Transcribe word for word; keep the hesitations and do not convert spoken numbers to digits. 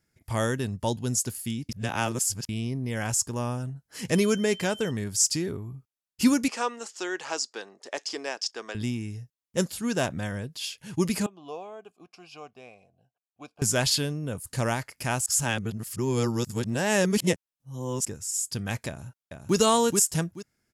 part in Baldwin's defeat to Alasveen near Ascalon, and he would make other moves too. He would become the third husband to Etiennette de Mailly, and through that marriage would become Lord of Outre-Jourdain, with possession of Carac-Caskham and Fruerudwidnem to Mecca, with all its temples